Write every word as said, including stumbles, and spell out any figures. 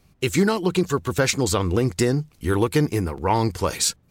If you're not looking for professionals on LinkedIn, you're looking in the wrong place.